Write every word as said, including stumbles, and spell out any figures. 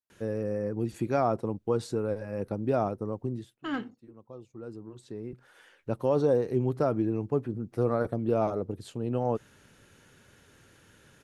è modificata, non può essere cambiata, no? Quindi se tu Mm, metti una cosa sull'Ether blockchain, la cosa è, è immutabile, non puoi più tornare a cambiarla perché ci sono i nodi.